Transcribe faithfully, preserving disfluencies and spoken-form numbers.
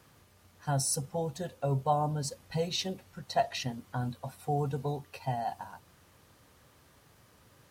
has supported Obama's Patient Protection and Affordable Care Act.